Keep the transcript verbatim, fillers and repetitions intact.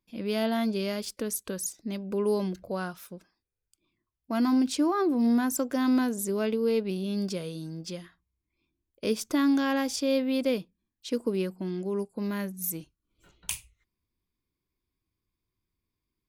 ebya langi eya kitositosi ne bbulu omukwafu. Wano mu kiwonvu mu maaso g'amazzi waliwo ebiyinjayinja. Ekitangaala ky'ebire kikubye kungulu ku mazzi.